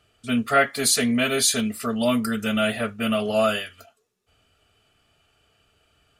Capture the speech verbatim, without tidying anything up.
I've been practicing medicine for longer than I have been alive.